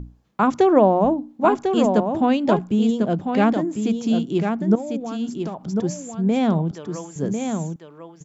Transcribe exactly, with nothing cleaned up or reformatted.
After all, what After is all, the point of being a garden city if no one stops to smell the roses?